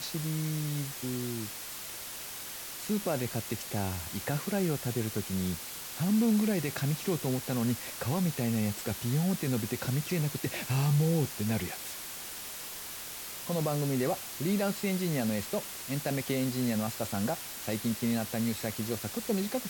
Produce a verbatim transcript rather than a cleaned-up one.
シリーズ。スーパーで買ってきたイカフライを食べるときに半分ぐらいで噛み切ろうと思ったのに、皮みたいなやつがピヨーンって伸びて噛み切れなくて、ああもうってなるやつ。この番組ではフリーランスエンジニアのエスとエンタメ系エンジニアのアスカさんが最近気になったニュースや記事をサクッと短く